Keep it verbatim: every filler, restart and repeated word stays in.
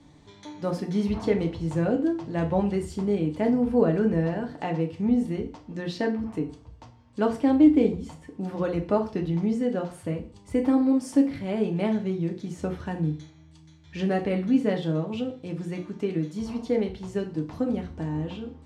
Dans ce dix-huitième épisode, la bande dessinée est à nouveau à l'honneur avec Musée de Chabouté. Lorsqu'un bédéiste ouvre les portes du musée d'Orsay, c'est un monde secret et merveilleux qui s'offre à nous. Je m'appelle Louisa Georges et vous écoutez le dix-huitième épisode de Première Page,